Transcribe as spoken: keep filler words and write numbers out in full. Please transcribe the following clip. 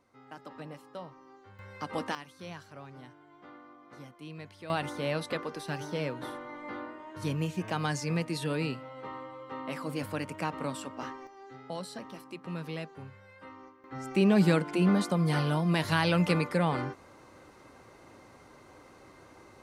Θα το πενευτώ από τα αρχαία χρόνια, γιατί είμαι πιο αρχαίος και από τους αρχαίους. Γεννήθηκα μαζί με τη ζωή. Έχω διαφορετικά πρόσωπα, όσα και αυτοί που με βλέπουν. Στείνω γιορτή μες στο μυαλό μεγάλων και μικρών.